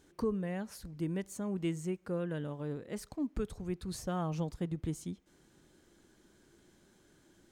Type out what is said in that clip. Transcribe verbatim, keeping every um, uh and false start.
commerces ou des médecins ou des écoles. Alors, euh, est-ce qu'on peut trouver tout ça à Argentré-du-Plessis ?